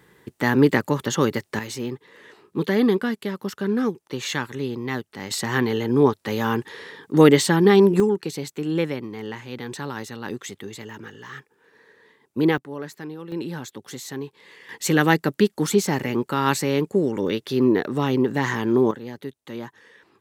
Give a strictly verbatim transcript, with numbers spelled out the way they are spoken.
Että mitä kohta soitettaisiin, mutta ennen kaikkea koska nautti Charlene näyttäessä hänelle nuottejaan, voidessaan näin julkisesti levennellä heidän salaisella yksityiselämällään. Minä puolestani olin ihastuksissani, sillä vaikka pikku sisärenkaaseen kuuluikin vain vähän nuoria tyttöjä,